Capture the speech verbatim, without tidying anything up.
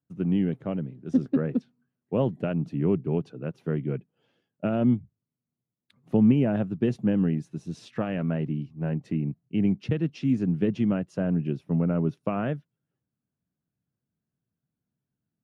is the new economy. This is great. Well done to your daughter. That's very good. Um, for me, I have the best memories. This is Straya Matey, nineteen, eating cheddar cheese and Vegemite sandwiches from when I was five